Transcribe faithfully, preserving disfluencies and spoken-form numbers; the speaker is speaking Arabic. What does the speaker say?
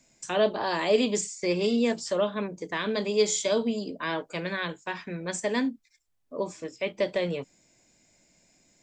على بقى عالي، بس هي بصراحة بتتعمل هي الشوي، ع- وكمان على الفحم مثلا، اوف في حتة تانية.